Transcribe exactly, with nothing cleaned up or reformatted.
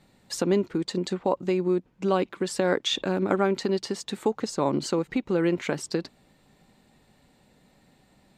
some input into what they would like research um, around tinnitus to focus on. So if people are interested,